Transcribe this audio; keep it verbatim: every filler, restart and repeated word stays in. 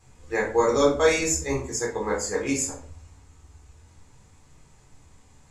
de acuerdo al país en que se comercializa.